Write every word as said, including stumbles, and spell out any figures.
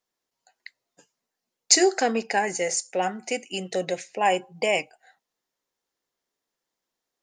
Two kamikazes plummeted into the flight deck.